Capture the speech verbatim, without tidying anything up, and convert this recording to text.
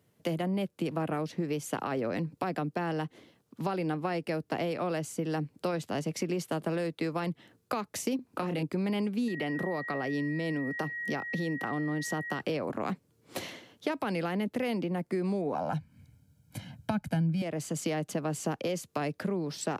tehdä nettivaraus hyvissä ajoin. Paikan päällä valinnan vaikeutta ei ole, sillä toistaiseksi listalta löytyy vain kaksi kaksikymmentäviisi ruokalajin menuuta ja hinta on noin sata euroa. Japanilainen trendi näkyy muualla. Paktan vieressä sijaitsevassa Espai Cruissa